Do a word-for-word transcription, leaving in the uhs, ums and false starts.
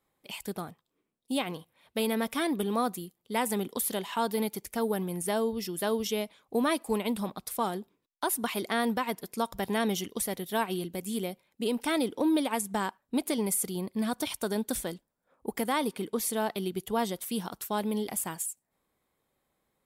احتضان. يعني بينما كان بالماضي لازم الأسرة الحاضنة تتكون من زوج وزوجة وما يكون عندهم أطفال، أصبح الآن بعد إطلاق برنامج الأسر الراعية البديلة بإمكان الأم العزباء مثل نسرين إنها تحتضن طفل، وكذلك الأسرة اللي بتواجد فيها أطفال من الأساس.